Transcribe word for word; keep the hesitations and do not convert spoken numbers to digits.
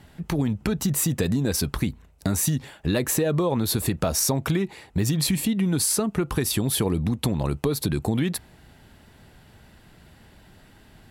pour une petite citadine à ce prix. Ainsi, l'accès à bord ne se fait pas sans clé, mais il suffit d'une simple pression sur le bouton dans le poste de conduite